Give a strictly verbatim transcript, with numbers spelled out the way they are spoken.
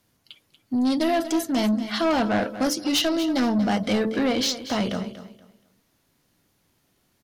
Neither of these men, however, was usually known by their peerage title.